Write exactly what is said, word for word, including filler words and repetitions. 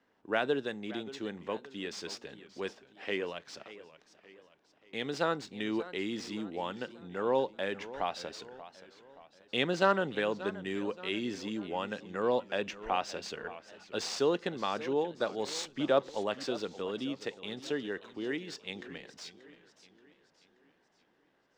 rather than needing to invoke the assistant with Hey Alexa. Amazon's new A Z one Neural Edge processor. Amazon unveiled the new A Z one Neural Edge processor, a silicon module that will speed up Alexa's ability to answer your queries and commands.